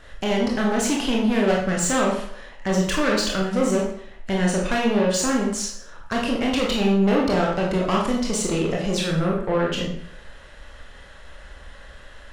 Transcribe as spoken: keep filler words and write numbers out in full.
And unless he came here like myself, as a tourist on a visit, and as a pioneer of science, I can entertain no doubt of the authenticity of his remote origin.